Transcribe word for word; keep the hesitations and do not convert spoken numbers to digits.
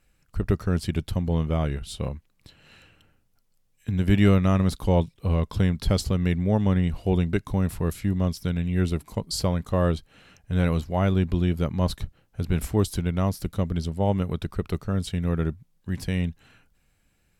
cryptocurrency to tumble in value. So in the video, Anonymous called uh, claimed Tesla made more money holding Bitcoin for a few months than in years of co- selling cars, and that it was widely believed that Musk has been forced to denounce the company's involvement with the cryptocurrency in order to retain